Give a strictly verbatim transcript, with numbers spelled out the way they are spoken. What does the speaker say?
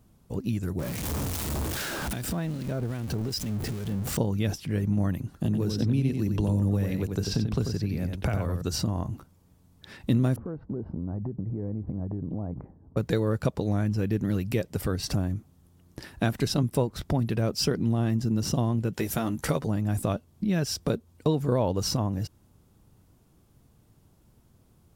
Well, either way. I finally got around to listening to it in full yesterday morning, and was immediately blown away with the simplicity and power of the song. In my first listen, I didn't hear anything I didn't like, but there were a couple lines I didn't really get the first time. After some folks pointed out certain lines in the song that they found troubling, I thought, yes, but overall the song is